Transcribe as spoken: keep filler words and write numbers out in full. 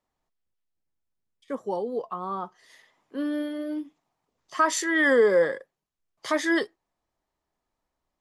是活物啊。嗯，它是它是